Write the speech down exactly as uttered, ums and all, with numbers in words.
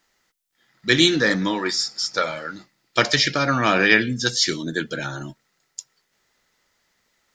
Belinda e Maurice Stern parteciparono alla realizzazione del brano.